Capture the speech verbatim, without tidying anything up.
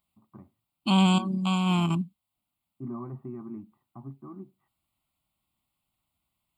Express. Eh, Y luego le sigue Bleach. ¿Has visto Bleach?